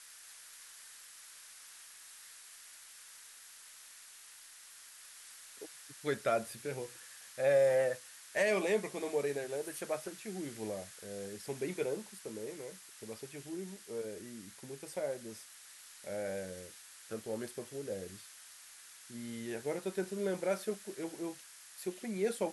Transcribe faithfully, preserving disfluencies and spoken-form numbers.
Coitado, se ferrou. É, é, eu lembro quando eu morei na Irlanda, tinha bastante ruivo lá. É, eles são bem brancos também, né? Tem bastante ruivo, é, e com muitas sardas. É, tanto homens quanto mulheres. E agora eu tô tentando lembrar se eu, eu, eu- se eu conheço